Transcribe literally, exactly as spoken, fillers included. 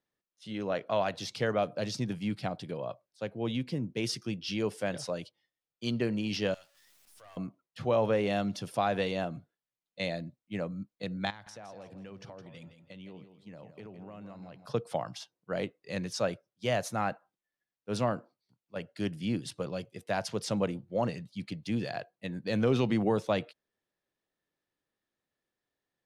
to you like, oh, I just care about, I just need the view count to go up. It's like, well, you can basically geofence yeah. like Indonesia from twelve A M to five A M and, you know, and max out like no targeting and you'll, you know, it'll run on like click farms. Right. And it's like, yeah, it's not, those aren't like good views, but like, if that's what somebody wanted, you could do that. And, and those will be worth like